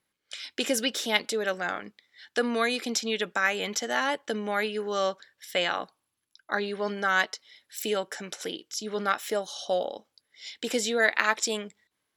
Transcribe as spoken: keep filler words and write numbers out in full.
because we can't do it alone. The more you continue to buy into that, the more you will fail, or you will not feel complete. You will not feel whole, because you are acting